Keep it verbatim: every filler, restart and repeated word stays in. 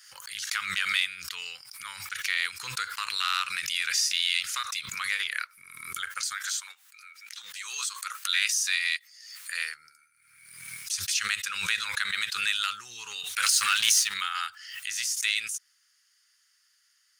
il cambiamento, no? Perché un conto è parlarne, dire sì, infatti magari le persone che sono dubbiose, perplesse, eh, semplicemente non vedono cambiamento nella loro personalissima esistenza,